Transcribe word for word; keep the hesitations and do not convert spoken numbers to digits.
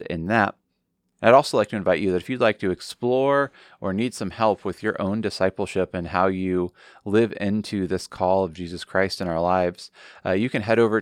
in that. I'd also like to invite you that if you'd like to explore or need some help with your own discipleship and how you live into this call of Jesus Christ in our lives, uh, you can head over